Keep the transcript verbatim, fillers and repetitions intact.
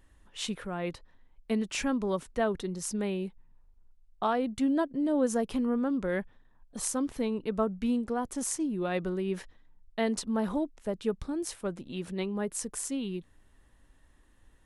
she cried, in a tremble of doubt and dismay. "I do not know as I can remember. Something about being glad to see you, I believe, and my hope that your plans for the evening might succeed."